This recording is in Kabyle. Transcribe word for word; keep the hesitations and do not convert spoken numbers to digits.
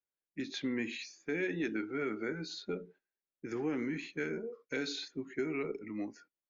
Yettmektay-d baba-s d wamek as-tuker lmut.